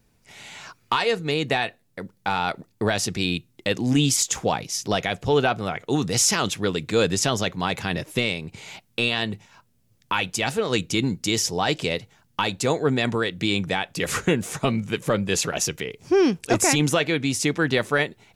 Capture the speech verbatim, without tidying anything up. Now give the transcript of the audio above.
I have made that uh, recipe at least twice. Like I've pulled it up and like, oh, this sounds really good. This sounds like my kind of thing. And I definitely didn't dislike it. I don't remember it being that different from the, from this recipe. Hmm, okay. It seems like it would be super different.